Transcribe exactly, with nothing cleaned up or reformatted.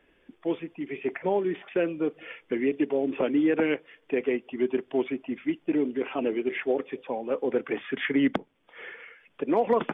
positive Signale uns gesendet. Wenn wir die Bahn sanieren, dann geht die wieder positiv weiter und wir können wieder schwarze Zahlen oder besser schreiben. Der Nachlass